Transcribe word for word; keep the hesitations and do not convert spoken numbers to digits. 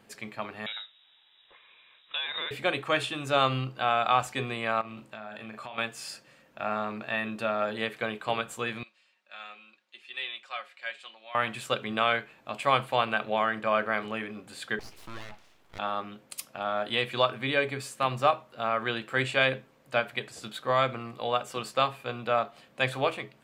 this can come in handy. If you've got any questions, um, uh, ask in the um, uh, in the comments, um, and uh, yeah, if you've got any comments, leave them. Um, if you need any clarification on the wiring, just let me know. I'll try and find that wiring diagram, leave it in the description. Um, uh, yeah, if you like the video, give us a thumbs up. I uh, really appreciate it. Don't forget to subscribe and all that sort of stuff. And uh, thanks for watching.